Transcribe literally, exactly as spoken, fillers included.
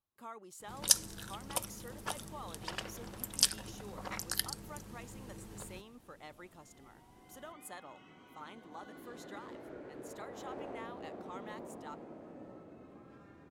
Car we sell is CarMax certified quality, so you can be sure, with upfront pricing that's the same for every customer. So don't settle. Find love at first drive and start shopping now at CarMax dot com.